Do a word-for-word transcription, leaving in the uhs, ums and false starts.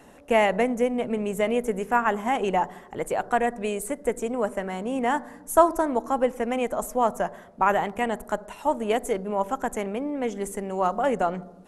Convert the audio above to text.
كبند من ميزانية الدفاع الهائلة التي أقرت بستة وثمانين صوتا مقابل ثمانية أصوات بعد أن كانت قد حظيت بموافقة من مجلس النواب أيضا.